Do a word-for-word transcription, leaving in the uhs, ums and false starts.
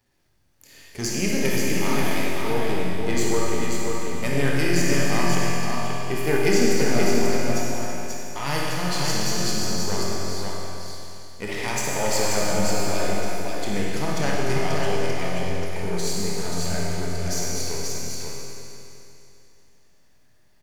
Because even if the eye is working, is working, and there is an object, if there isn't, there isn't light. Eye consciousness is presence. It has to also have enough light to make contact with the object, the object, of course, make contact with the essence.